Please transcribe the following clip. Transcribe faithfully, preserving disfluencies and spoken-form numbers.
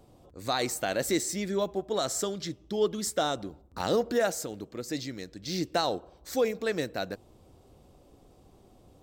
vai estar acessível à população de todo o estado. A ampliação do procedimento digital foi implementada